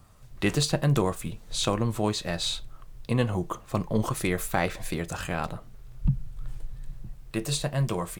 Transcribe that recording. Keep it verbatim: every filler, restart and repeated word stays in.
Dit is de Endorphi Solemn Voice S in een hoek van ongeveer vijfenveertig graden. Dit is de Endorphi